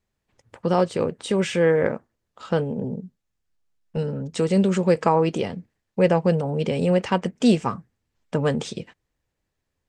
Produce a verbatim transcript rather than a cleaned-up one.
葡萄酒就是很，嗯，酒精度数会高一点，味道会浓一点，因为它的地方的问题。